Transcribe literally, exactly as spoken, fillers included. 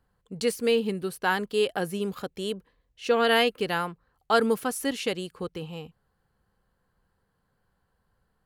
جس میں ہندوستان کے عظیم خطیب، شعرائے کرام اور مفسر شریک ہوتے ہیں ۔